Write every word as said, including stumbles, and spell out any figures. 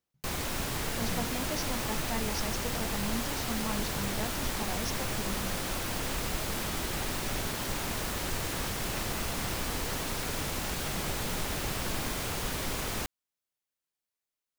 Los pacientes refractarios a este tratamiento son malos candidatos para esta cirugía.